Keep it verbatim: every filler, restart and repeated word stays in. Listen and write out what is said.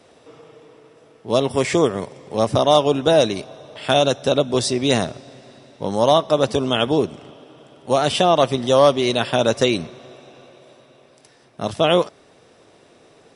والخشوع وفراغ البال حال التلبس بها ومراقبة المعبود. وأشار في الجواب إلى حالتين: ارفعوا